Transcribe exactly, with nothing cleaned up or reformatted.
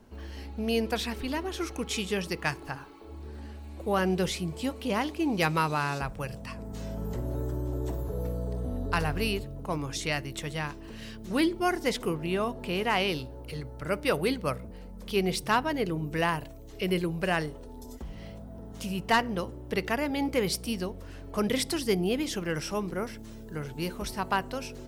mientras afilaba sus cuchillos de caza, cuando sintió que alguien llamaba a la puerta. Al abrir, como se ha dicho ya, Wilbur descubrió que era él, el propio Wilbur, quien estaba en el umbral, en el umbral, tiritando, precariamente vestido, con restos de nieve sobre los hombros, los viejos zapatos